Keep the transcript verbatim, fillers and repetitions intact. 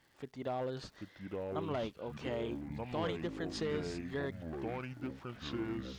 fifty dollars. fifty dollars. I'm like, okay, the only difference is you're the only difference is